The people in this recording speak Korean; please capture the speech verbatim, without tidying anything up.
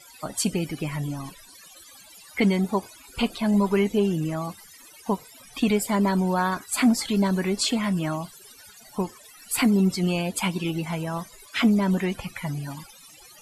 집에 두게 하며 그는 혹 백향목을 베이며 혹 디르사 나무와 상수리 나무를 취하며 혹 산림 중에 자기를 위하여 한 나무를 택하며